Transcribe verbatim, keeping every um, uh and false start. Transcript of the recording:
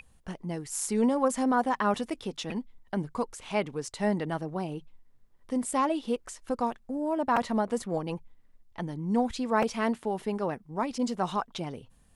But no sooner was her mother out of the kitchen, and the cook's head was turned another way, than Sally Hicks forgot all about her mother's warning, and the naughty right-hand forefinger went right into the hot jelly.